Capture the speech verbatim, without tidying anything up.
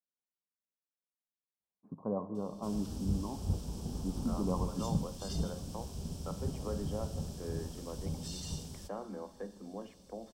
Tu peux très larger indéfiniment les flux de la recette. Non, ouais, c'est intéressant. En fait, tu vois déjà, parce que j'aimerais bien que tu m'expliques ça, mais en fait, moi, je pense